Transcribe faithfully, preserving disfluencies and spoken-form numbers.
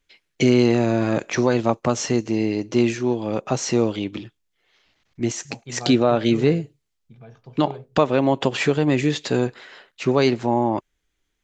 Et euh, tu vois, il va passer des, des jours euh, assez horribles. Mais ce, Donc, il ce va qui être va torturé. arriver, Il va être non, torturé. pas vraiment torturé, mais juste, euh, tu vois, ils vont